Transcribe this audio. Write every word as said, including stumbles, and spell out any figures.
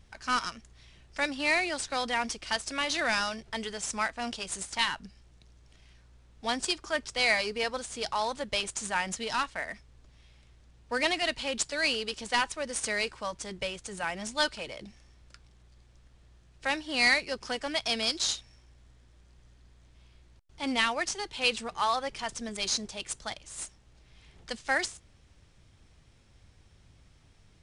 com. From here, you'll scroll down to Customize Your Own under the Smartphone Cases tab. Once you've clicked there, you'll be able to see all of the base designs we offer. We're going to go to page three because that's where the Surrey Quilted base design is located. From here, you'll click on the image, and now we're to the page where all of the customization takes place. The first